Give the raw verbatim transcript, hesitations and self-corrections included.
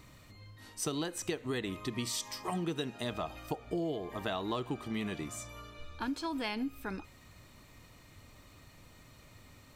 So let's get ready to be stronger than ever for all of our local communities. Until then, from